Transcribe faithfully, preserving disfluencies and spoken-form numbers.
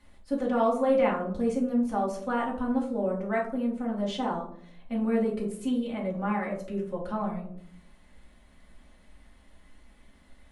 So the dolls lay down, placing themselves flat upon the floor directly in front of the shell and where they could see and admire its beautiful coloring.